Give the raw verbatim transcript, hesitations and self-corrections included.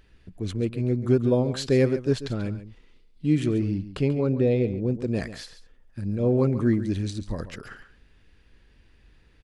was making a good long stay of it this time. Usually he came one day and went the next, and no one grieved at his departure.